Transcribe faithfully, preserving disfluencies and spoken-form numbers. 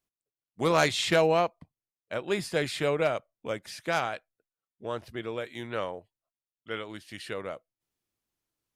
Will I show up? At least I showed up. Like Scott wants me to let you know that at least he showed up.